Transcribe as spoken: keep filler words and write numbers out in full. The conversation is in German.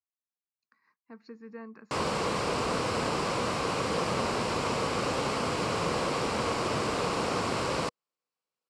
Herr Präsident, es